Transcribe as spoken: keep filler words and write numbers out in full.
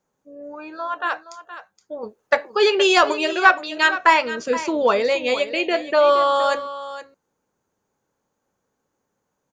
อุ๊ย เลิศอะ โอ้โฮ แต่ก็ยังดีอะ มึงยังได้แบบมีงานแต่งสวย ๆ อะไรอย่างเงี้ย ยังได้เดิน ๆ